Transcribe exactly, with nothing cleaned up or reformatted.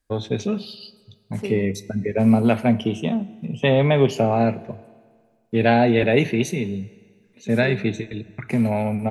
esos, a que Sí. expandieran más la franquicia. Ese me gustaba harto. Y era, y era difícil. Ese era Sí. difícil porque no, no